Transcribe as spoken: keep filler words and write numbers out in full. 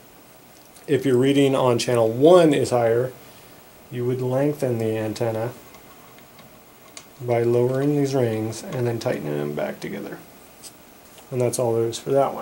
If your reading on channel one is higher, you would lengthen the antenna by lowering these rings and then tightening them back together. And that's all there is for that one.